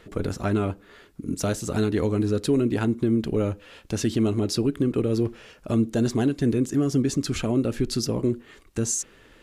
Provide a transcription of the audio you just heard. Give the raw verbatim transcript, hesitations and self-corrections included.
Weil das einer, sei es, dass einer die Organisation in die Hand nimmt oder dass sich jemand mal zurücknimmt oder so, ähm, dann ist meine Tendenz immer so ein bisschen zu schauen, dafür zu sorgen, dass